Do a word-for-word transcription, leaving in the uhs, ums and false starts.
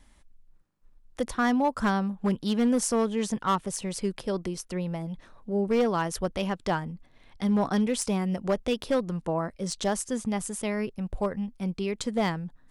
The time will come when even the soldiers and officers who killed these three men will realize what they have done, and will understand that what they killed them for is just as necessary, important, and dear to them